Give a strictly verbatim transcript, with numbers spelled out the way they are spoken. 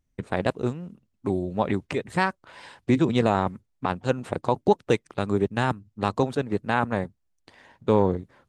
phải đáp ứng đủ mọi điều kiện khác. Ví dụ như là bản thân phải có quốc tịch là người Việt Nam, là công dân Việt Nam này, rồi